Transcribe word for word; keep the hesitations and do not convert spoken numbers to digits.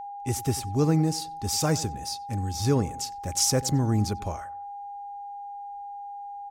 It's this willingness, decisiveness, and resilience that sets Marines apart.